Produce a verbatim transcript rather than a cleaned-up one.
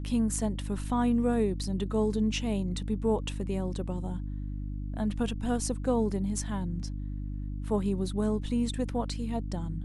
king sent for fine robes and a golden chain to be brought for the elder brother, and put a purse of gold in his hand, for he was well pleased with what he had done.